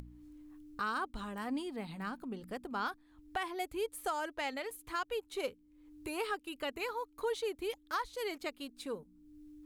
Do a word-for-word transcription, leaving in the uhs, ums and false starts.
આ ભાડાની રહેણાંક મિલકતમાં પહેલેથી જ સૌર પેનલ્સ સ્થાપિત છે, તે હકીકતે હું ખુશીથી આશ્ચર્યચકિત છું.